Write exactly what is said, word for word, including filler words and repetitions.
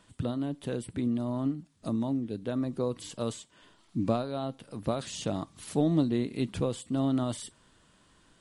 planet has been known among the demigods as Bharat Varsha. Formerly it was known as